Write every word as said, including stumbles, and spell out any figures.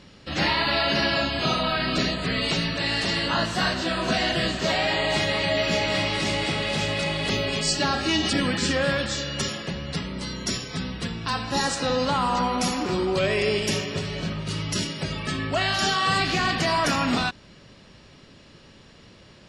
California dreaming on such a winter's day. Stopped into a church I passed along the way. Well,